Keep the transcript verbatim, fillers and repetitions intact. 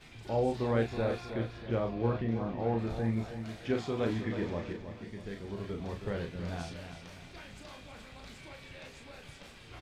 all of the right steps, good job working on all of the things just so that you could get lucky. You could take a little bit more credit than that.